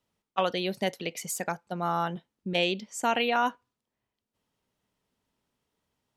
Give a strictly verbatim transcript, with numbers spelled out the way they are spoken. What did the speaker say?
aloitin just Netflixissä katsomaan Made-sarjaa.